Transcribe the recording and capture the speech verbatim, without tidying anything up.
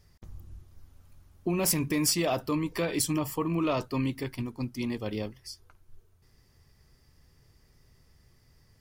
Una sentencia atómica es una fórmula atómica que no contiene variables.